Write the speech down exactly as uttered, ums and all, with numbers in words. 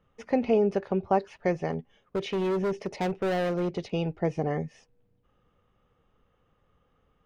This contains a complex prison, which he uses to temporarily detain prisoners.